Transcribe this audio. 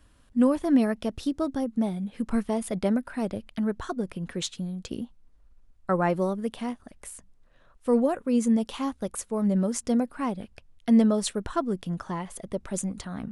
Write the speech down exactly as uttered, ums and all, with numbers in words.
North America peopled by men who profess a democratic and republican Christianity. Arrival of the Catholics. For what reason the Catholics form the most democratic and the most republican class at the present time.